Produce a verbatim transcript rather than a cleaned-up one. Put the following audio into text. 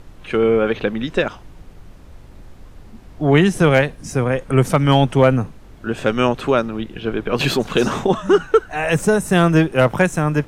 qu'avec la militaire. Oui, c'est vrai, c'est vrai. Le fameux Antoine. Le fameux Antoine, oui, j'avais perdu son prénom. euh, ça, c'est un des. Après, c'est un des